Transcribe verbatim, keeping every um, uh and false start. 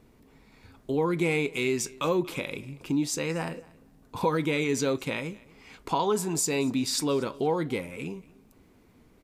Orge is okay. Can you say that? Orge is okay. Paul isn't saying be slow to orge.